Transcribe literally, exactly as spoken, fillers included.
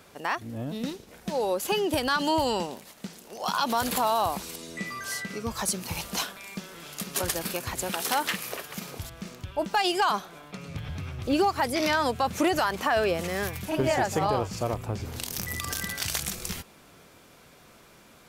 나? 네. 응? 오, 생대나무. 우와, 많다. 이거 가지면 되겠다. 이걸 몇 개 가져가서. 오빠 이거! 이거 가지면 오빠 불에도 안 타요, 얘는. 생대라서. 생대라서 잘 안 타지.